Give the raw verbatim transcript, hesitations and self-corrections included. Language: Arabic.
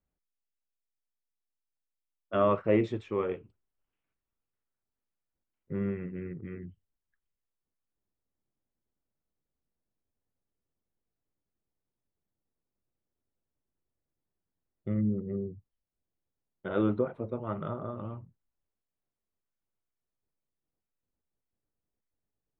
اه خيشت شوية. امم امم امم امم تحفة طبعا، اه اه اه.